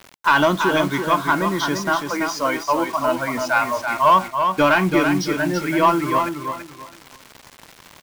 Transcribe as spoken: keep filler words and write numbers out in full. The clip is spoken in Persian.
الان تو امریکا همه نشستن پای سایت ها و کانال های صرافی ها دارن گرون شدن ریال رو